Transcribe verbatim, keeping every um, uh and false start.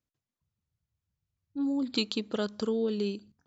мультики про троллей